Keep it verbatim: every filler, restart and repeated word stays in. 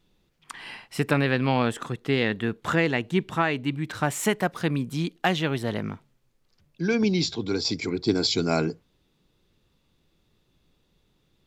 C'est un événement scruté de près. La Gay Pride débutera cet après-midi à Jérusalem. Le ministre de la Sécurité nationale